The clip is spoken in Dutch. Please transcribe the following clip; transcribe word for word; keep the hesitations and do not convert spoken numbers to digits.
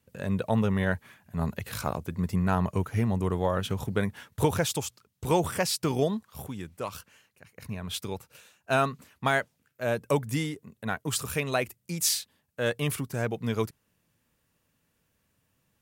En de andere meer, en dan, ik ga altijd met die namen ook helemaal door de war. Zo goed ben ik. Progestos, progesteron. Goeiedag. Krijg ik echt niet aan mijn strot. Um, maar uh, ook die, nou, oestrogeen lijkt iets uh, invloed te hebben op neurotische